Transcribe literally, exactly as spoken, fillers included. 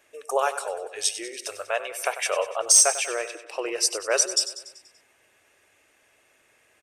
Glycol is used in the manufacture of unsaturated polyester resins.